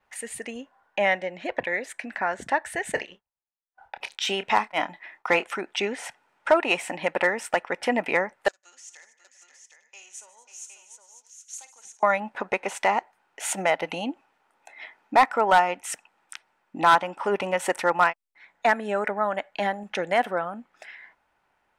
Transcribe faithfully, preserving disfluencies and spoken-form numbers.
toxicity, and inhibitors can cause toxicity. G-Pac-Man, grapefruit juice, protease inhibitors like ritonavir, the booster, azoles, cyclosporine pabicostat, cimetidine, macrolides, not including azithromycin, amiodarone and dronedarone,